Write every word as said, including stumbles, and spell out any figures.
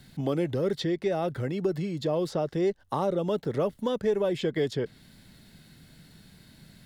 મને ડર છે કે આ ઘણી બધી ઈજાઓ સાથે આ રમત રફમાં ફેરવાઈ શકે છે.